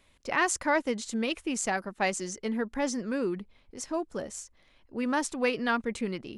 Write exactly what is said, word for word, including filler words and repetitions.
To ask Carthage to make these sacrifices in her present mood is hopeless. We must await an opportunity.